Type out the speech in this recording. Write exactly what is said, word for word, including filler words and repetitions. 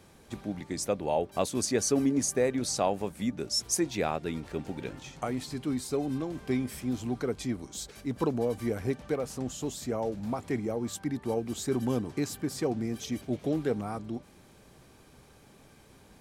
Pública Estadual, Associação Ministério Salva Vidas, sediada em Campo Grande. A instituição não tem fins lucrativos e promove a recuperação social, material e espiritual do ser humano, especialmente o condenado